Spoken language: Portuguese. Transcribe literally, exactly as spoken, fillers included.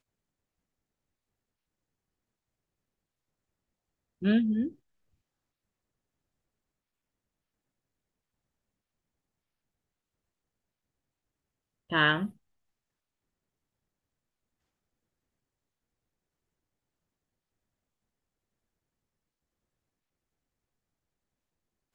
Uhum. Tá.